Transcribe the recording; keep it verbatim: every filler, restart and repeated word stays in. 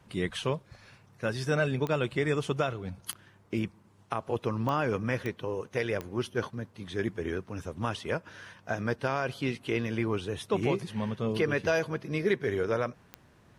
εκεί έξω. Και θα ζήσετε ένα ελληνικό καλοκαίρι εδώ στο Ντάρουιν. Η... Από τον Μάιο μέχρι το τέλη Αυγούστου έχουμε την ξερή περίοδο που είναι θαυμάσια. Ε, μετά αρχίζει και είναι λίγο ζεστή. Το πότισμα με το... Και μετά έχουμε την υγρή περίοδο. Αλλά